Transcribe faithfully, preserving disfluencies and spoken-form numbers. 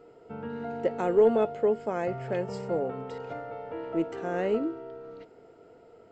The aroma profile transformed with time.